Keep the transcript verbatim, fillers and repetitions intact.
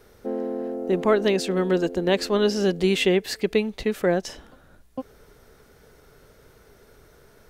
The important thing is to remember that the next one is a D shape, skipping two frets.